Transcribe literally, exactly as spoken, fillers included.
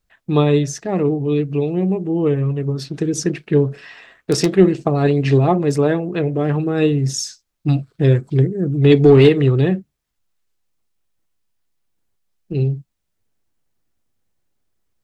Mas, cara, o Leblon é uma boa, é um negócio interessante, porque eu, eu sempre ouvi falarem de lá, mas lá é um, é um bairro mais, hum, é, como é- meio boêmio, né? Hum,